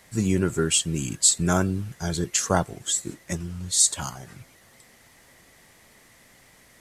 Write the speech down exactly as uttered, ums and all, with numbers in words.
The universe needs none as it travels through endless time.